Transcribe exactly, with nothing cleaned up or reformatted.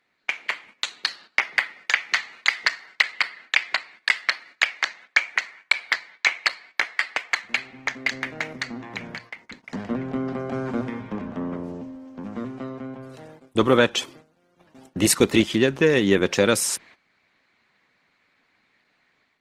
Dobro veče. Disko tri hiljade je večeras